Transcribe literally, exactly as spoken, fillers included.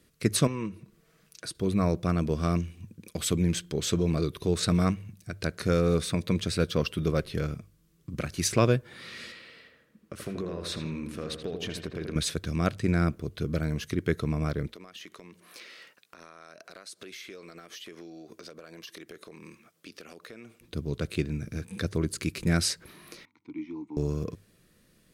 Keď som spoznal Pána Boha osobným spôsobom a dotkol sa ma, tak som v tom čase začal študovať v Bratislave. Fungoval som v spoločenstve pri dome svätého Martina pod Braňom Škripekom a Máriom Tomášikom. A raz prišiel na návštevu za Braňom Škripekom Peter Hocken. To bol taký jeden katolický kňaz, ktorý žil vo